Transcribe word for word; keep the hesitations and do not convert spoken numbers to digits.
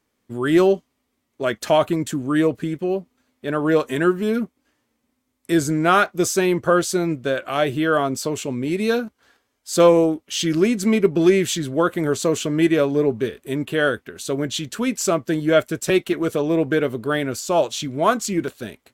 real, like talking to real people in a real interview, is not the same person that I hear on social media. So she leads me to believe she's working her social media a little bit in character. So when she tweets something, you have to take it with a little bit of a grain of salt. She wants you to think